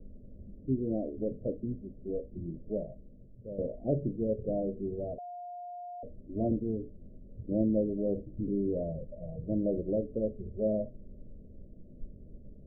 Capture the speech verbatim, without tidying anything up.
figuring out what technique is correct for you as well. So I suggest guys do a lot of lunges, one-legged work. You can do uh, uh, one-legged leg press as well.